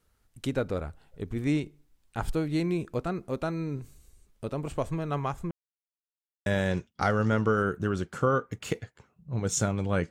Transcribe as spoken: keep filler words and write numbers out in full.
Κοίτα τώρα, επειδή αυτό βγαίνει όταν, όταν, όταν προσπαθούμε να μάθουμε. And I remember there was a cur, a kid, almost sounded like